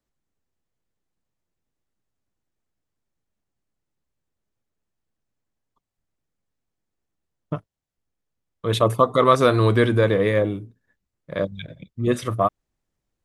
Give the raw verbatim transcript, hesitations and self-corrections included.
مش هتفكر مثلا إن المدير ده العيال آه، بيصرف